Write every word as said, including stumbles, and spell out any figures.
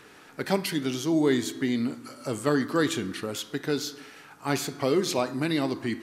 A country that has always been of very great interest because I suppose, like many other people,